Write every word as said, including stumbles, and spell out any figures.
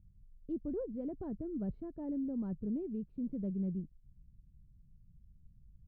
ఇప్పుడు జలపాతం వర్షాకాలంలో మాత్రమే వీక్షించదగినది.